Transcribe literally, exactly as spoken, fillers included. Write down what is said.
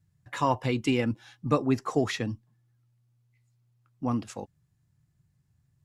carpe diem, but with caution. Wonderful.